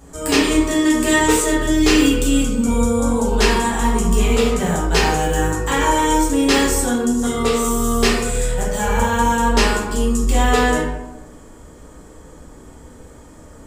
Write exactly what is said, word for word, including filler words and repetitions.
Kahit talaga sa paligid mo, maaligid na parang as may nasuntok at hamakin ka.